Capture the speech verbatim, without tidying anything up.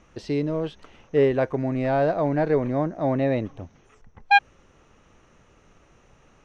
Vecinos, eh, la comunidad a una reunión, a un evento.